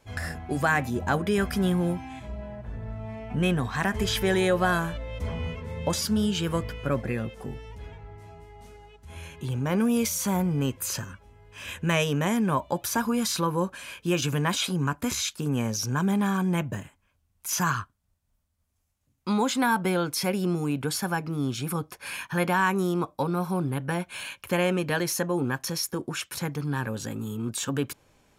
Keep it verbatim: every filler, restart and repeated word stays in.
uvádí audioknihu Nino Haratišviliová Osmý život pro Brylku. Jmenuji se Nica. Mé jméno obsahuje slovo, jež v naší mateřštině znamená nebe. Ca. Možná byl celý můj dosavadní život hledáním onoho nebe, které mi dali sebou na cestu už před narozením, co by